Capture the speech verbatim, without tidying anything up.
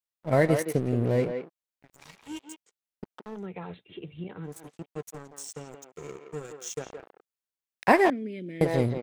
Artist to me, like. Oh my gosh, he, he honestly he puts on such a good show. I can only imagine